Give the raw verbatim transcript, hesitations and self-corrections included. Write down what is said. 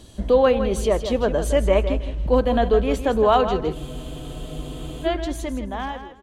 Estou a iniciativa da SEDEC, Coordenadoria Estadual de Defesa, durante seminário.